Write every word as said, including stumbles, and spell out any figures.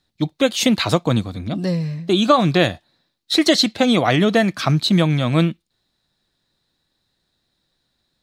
육백오십오 건이거든요. 네. 근데 이 가운데 실제 집행이 완료된 감치 명령은